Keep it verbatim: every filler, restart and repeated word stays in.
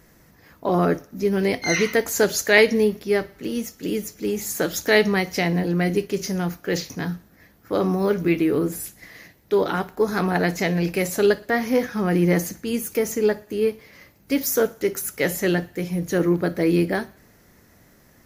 और जिन्होंने अभी तक सब्सक्राइब नहीं किया, please please please subscribe my channel magic kitchen of Krishna for more videos. तो आपको हमारा चैनल कैसा लगता है, हमारी रेसिपीज़ कैसी लगती है, टिप्स और ट्रिक्स कैसे लगते हैं, ज़रूर बताइएगा।